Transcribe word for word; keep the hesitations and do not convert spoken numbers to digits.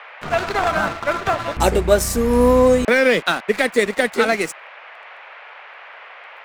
అటు బస్సు అలాగే